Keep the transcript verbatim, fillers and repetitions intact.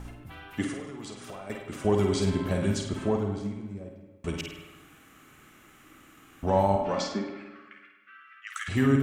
Before there was a flag, before there was independence, before there was even the idea of a raw, rustic, you could hear it